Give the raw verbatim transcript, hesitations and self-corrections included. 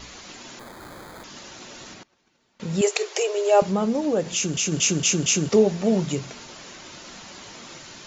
Если ты меня обманула, чу-чу-чу-чу-чу, то будет.